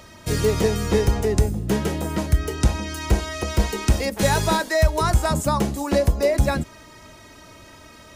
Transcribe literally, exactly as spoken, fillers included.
If ever there was a song to lift Bajan